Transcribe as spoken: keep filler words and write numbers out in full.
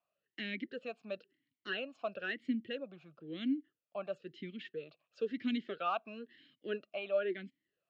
äh, gibt es jetzt mit eins von dreizehn Playmobil-Figuren und das wird tierisch wild. So viel kann ich verraten. Und ey Leute, ganz